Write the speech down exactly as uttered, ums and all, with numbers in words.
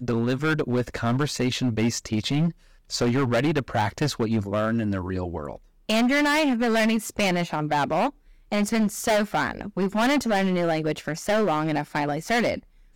delivered with conversation-based teaching, so you're ready to practice what you've learned in the real world. Andrew and I have been learning Spanish on Babbel, and it's been so fun. We've wanted to learn a new language for so long, and have finally started.